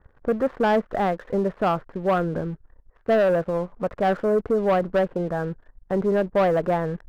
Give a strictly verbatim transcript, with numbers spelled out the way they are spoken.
Put the sliced eggs in the sauce to warm them. Stir a little, but carefully to avoid breaking them, and do not boil again.